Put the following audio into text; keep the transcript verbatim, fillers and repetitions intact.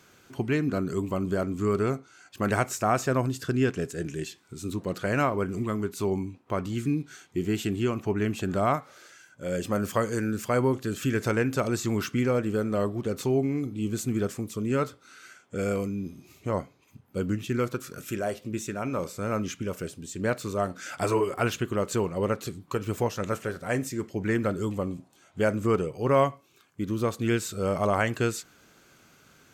Problem dann irgendwann werden würde. Ich meine, der hat Stars ja noch nicht trainiert letztendlich. Das ist ein super Trainer, aber den Umgang mit so ein paar Diven, Wehwehchen hier und Problemchen da. Äh, ich meine, in Freiburg sind viele Talente, alles junge Spieler, die werden da gut erzogen, die wissen, wie das funktioniert. Äh, und ja, bei München läuft das vielleicht ein bisschen anders. Ne? Dann haben die Spieler vielleicht ein bisschen mehr zu sagen. Also alles Spekulation. Aber das könnte ich mir vorstellen, dass das vielleicht das einzige Problem dann irgendwann werden würde. Oder, wie du sagst, Nils, äh, à la Heinkes,